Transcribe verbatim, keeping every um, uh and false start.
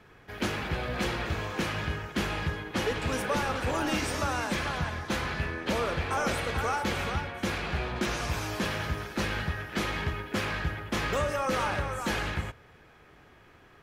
It was by a policeman or an aristocrat. Know your rights.